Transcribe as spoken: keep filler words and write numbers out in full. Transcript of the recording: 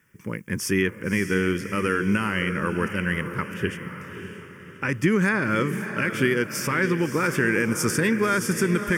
point and see if any of those other nine are worth entering into competition. I do have actually a sizable glass here, and it's the same glass that's in the picture.